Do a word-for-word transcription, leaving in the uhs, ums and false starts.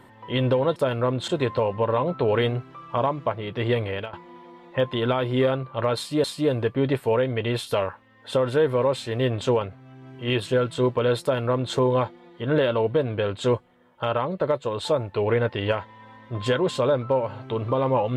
Indo na chan ram chu ti to borang turin aram pahni te hiang hela heti la hian Russian Deputy Foreign Minister Sergei Verosinin chuan Israel chu Palestine ram chunga in le lo ben bel chu arang taka chol san turin atia Jerusalem po tun malama om